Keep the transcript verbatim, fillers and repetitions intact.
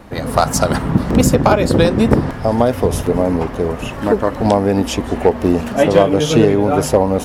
E în fața mea. Mi se pare splendid. Am mai fost de mai multe ori. Acum am venit și cu copiii, să vadă și ei unde s-au născut.